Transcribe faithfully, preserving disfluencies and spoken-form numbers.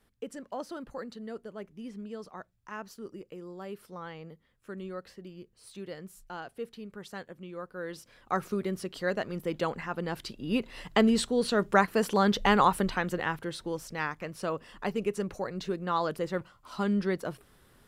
It's also important to note that like these meals are absolutely a lifeline for New York City students. Uh, fifteen percent of New Yorkers are food insecure. That means they don't have enough to eat. And these schools serve breakfast, lunch, and oftentimes an after-school snack. And so I think it's important to acknowledge they serve hundreds of